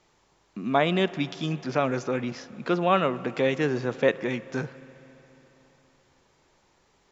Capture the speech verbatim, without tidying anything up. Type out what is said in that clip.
minor tweaking to some of the stories because one of the characters is a fat character.